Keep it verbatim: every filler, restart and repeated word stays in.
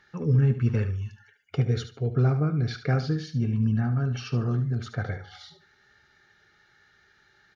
una epidèmia que despoblava les cases i eliminava el soroll dels carrers.